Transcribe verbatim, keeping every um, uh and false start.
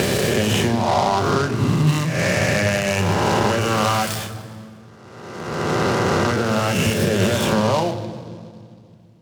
attention heard, and whether or not, whether or not you say yes or no.